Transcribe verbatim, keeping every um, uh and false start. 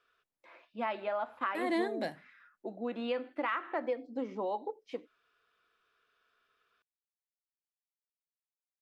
E aí ela faz Caramba. O, o guri entrar pra dentro do jogo, tipo,